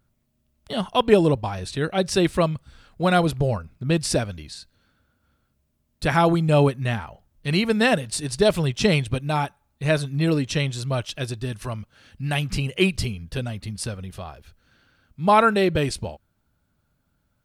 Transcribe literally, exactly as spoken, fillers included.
you know, I'll be a little biased here. I'd say from when I was born, the mid-seventies, to how we know it now. And even then, it's it's definitely changed, but not it hasn't nearly changed as much as it did from nineteen eighteen to nineteen seventy-five. Modern-day baseball.